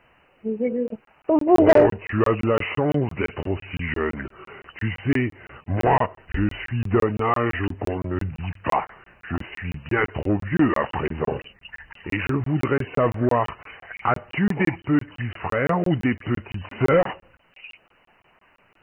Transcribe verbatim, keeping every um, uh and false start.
Oh, tu as de la chance d'être aussi jeune. Tu sais, moi, je suis d'un âge qu'on ne dit pas. Je suis bien trop vieux à présent. Et je voudrais savoir, as-tu des petits frères ou des petites sœurs?